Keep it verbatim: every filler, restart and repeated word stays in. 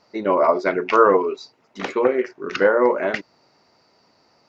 you know, Alexander Burrows, Decoy, Rivero, and